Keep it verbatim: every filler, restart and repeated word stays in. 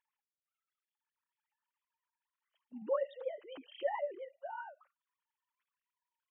Больше не отвечаю, не так.